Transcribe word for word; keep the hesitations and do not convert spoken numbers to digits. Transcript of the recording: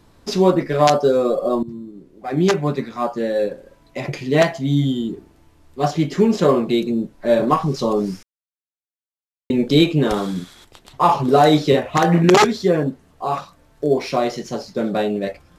Es wurde gerade, ähm, bei mir wurde gerade erklärt, wie, was wir tun sollen gegen, äh, machen sollen. Den Gegnern. Ach, Leiche, Hallöchen. Ach, oh Scheiße, jetzt hast du dein Bein weg.